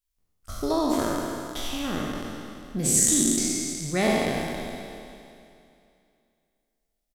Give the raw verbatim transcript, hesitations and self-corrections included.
clover, carrot, mesquite, red.